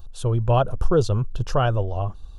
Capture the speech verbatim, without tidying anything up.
So he bought a prism to try the law,